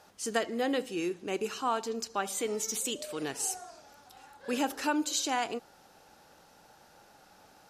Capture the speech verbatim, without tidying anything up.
so that none of you may be hardened by sin's deceitfulness. We have come to share in